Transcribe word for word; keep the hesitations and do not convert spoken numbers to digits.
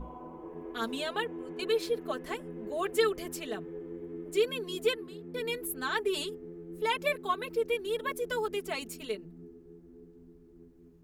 আমি আমার প্রতিবেশীর কথায় গর্জে উঠেছিলাম, যিনি নিজের মেইন্টেনেন্স না দিয়েই ফ্ল্যাটের কমিটিতে নির্বাচিত হতে চাইছিলেন।